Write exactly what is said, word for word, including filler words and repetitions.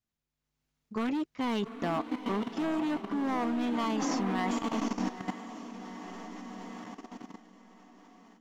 ご理解とご協力をお願いします。